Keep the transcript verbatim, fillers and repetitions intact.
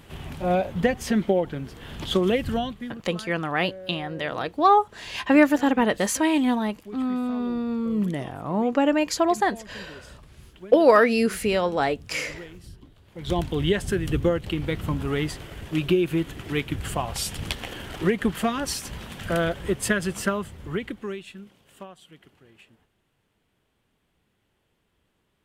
Uh, that's important. So later on, people think you're on the right, and they're like, well, have you ever thought about it this way? And you're like, mm, no, but it makes total sense. Or you feel like, for example, yesterday the bird came back from the race. We gave it Recup Fast. Recup Fast, uh, it says itself, recuperation, fast recuperation.